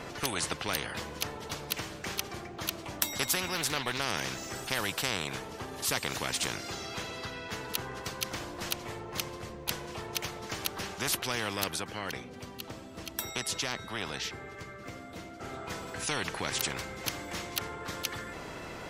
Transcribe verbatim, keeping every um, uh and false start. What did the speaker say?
Who is the player? It's England's number nine, Harry Kane. Second question. This player loves a party. It's Jack Grealish. Third question.